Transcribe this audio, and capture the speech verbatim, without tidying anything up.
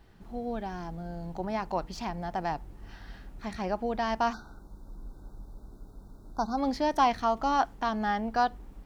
พูดอ่ะมึงกูไม่อยากโกรธพี่แชมป์นะแต่แบบใครๆก็พูดได้ปะแต่ถ้ามึงเชื่อใจเขาก็ตามนั้นก็